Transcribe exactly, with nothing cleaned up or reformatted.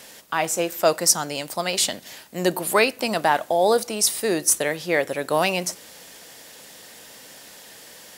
I say focus on the inflammation. And the great thing about all of these foods that are here, that are going into